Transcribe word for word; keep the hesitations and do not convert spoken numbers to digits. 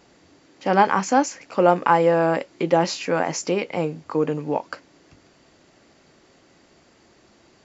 Jalan Asas Kolam Ayer Industrial Estate and Golden Walk